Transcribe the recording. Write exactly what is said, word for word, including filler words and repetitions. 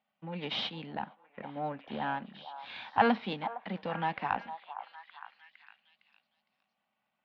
Moglie Scilla per molti anni. Alla fine ritorna a casa.